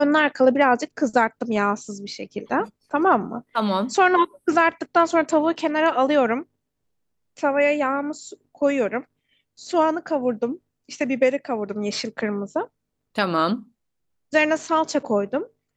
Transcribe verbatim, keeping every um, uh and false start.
önlü arkalı birazcık kızarttım yağsız bir şekilde. Tamam mı? Tamam. Sonra o kızarttıktan sonra tavuğu kenara alıyorum. Tavaya yağımı su- koyuyorum. Soğanı kavurdum. İşte biberi kavurdum yeşil kırmızı. Tamam. Üzerine salça koydum.